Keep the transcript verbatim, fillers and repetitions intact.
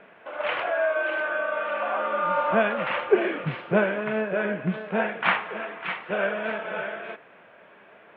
Hussein, Hussein, Hussein, Hussein.